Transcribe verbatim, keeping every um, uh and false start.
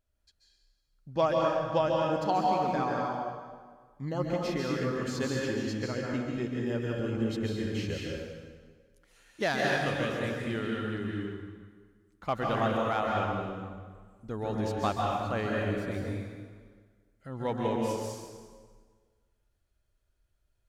But, but we're talking about market share and percentages, and I think that inevitably there's going to be a shift. Yeah, yeah, look, I think you you covered a lot around the role these platforms play. I think Roblox